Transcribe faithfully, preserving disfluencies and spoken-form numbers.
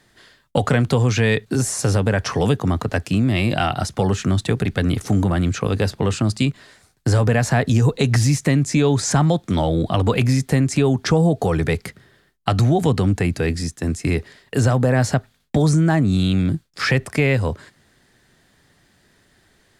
Okrem toho, že sa zaoberá človekom ako takým hej, a, a spoločnosťou, prípadne fungovaním človeka v spoločnosti, zaoberá sa jeho existenciou samotnou alebo existenciou čohokoľvek a dôvodom tejto existencie. Zaoberá sa poznaním všetkého.